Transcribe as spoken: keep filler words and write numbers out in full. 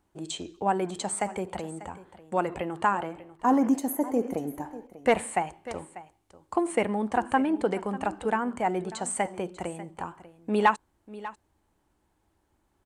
o alle diciassette e trenta? Vuole prenotare? Alle diciassette e trenta. Perfetto. Confermo un trattamento decontratturante alle diciassette e trenta. Mi lascia